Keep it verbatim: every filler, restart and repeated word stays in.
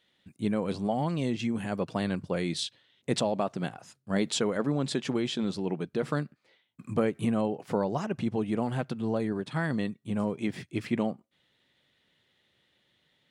You know, as long as you have a plan in place, it's all about the math, right? So everyone's situation is a little bit different. But, you know, for a lot of people, you don't have to delay your retirement, you know, if if you don't